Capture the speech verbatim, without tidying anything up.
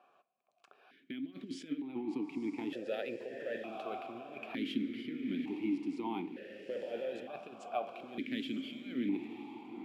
Now, Michael's seven levels of communications are incorporated into a communication pyramid that he's designed, whereby those methods of communication higher in the